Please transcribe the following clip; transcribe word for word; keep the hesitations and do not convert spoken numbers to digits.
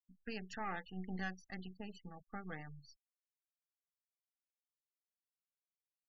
free of charge and conducts educational programs.